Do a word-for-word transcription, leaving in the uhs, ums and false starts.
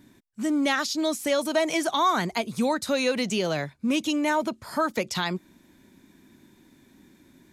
The national sales event is on at your Toyota dealer, making now the perfect time